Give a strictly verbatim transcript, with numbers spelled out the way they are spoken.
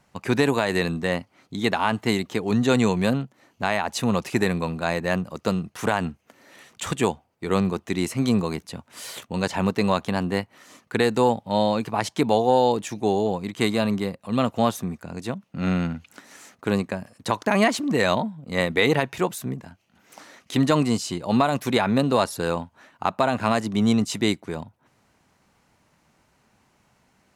어, 교대로 가야 되는데 이게 나한테 이렇게 온전히 오면 나의 아침은 어떻게 되는 건가에 대한 어떤 불안, 초조 이런 것들이 생긴 거겠죠. 뭔가 잘못된 것 같긴 한데 그래도 어, 이렇게 맛있게 먹어주고 이렇게 얘기하는 게 얼마나 고맙습니까? 그죠? 음. 그러니까 적당히 하시면 돼요. 예, 매일 할 필요 없습니다. 김정진 씨, 엄마랑 둘이 안면도 왔어요. 아빠랑 강아지 미니는 집에 있고요.